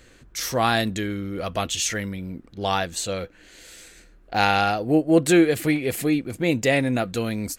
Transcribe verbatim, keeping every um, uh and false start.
try and do a bunch of streaming live. So uh, we'll we'll do if we if we if me and Dan end up doing